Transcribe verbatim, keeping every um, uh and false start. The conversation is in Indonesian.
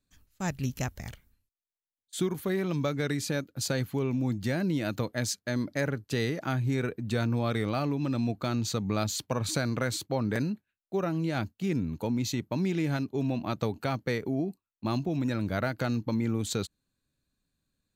Fadli Gaper. Survei lembaga riset Saiful Mujani atau S M R C akhir Januari lalu menemukan sebelas persen responden kurang yakin Komisi Pemilihan Umum atau K P U mampu menyelenggarakan pemilu sesuai